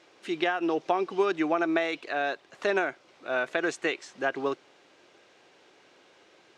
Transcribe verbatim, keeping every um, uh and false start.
If you got no punk wood, you want to make uh, thinner uh, feather sticks that will